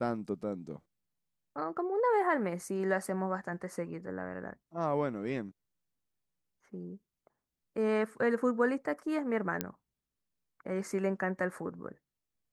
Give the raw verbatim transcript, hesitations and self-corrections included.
Tanto, tanto. Oh, como una vez al mes, sí, lo hacemos bastante seguido, la verdad. Ah, bueno, bien. Sí. Eh, fu- el futbolista aquí es mi hermano. A él sí le encanta el fútbol.